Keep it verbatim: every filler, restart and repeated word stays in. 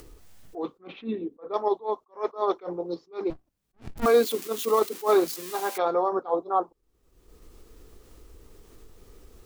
وتمشيه. فده موضوع القرار ده كان بالنسبه لي كويس، وفي نفس الوقت كويس ان احنا كاهلاويه متعودين على